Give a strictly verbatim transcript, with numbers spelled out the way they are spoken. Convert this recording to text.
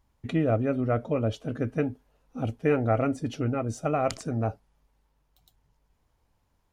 Bereziki abiadurako lasterketen artean garrantzitsuena bezala hartzen da.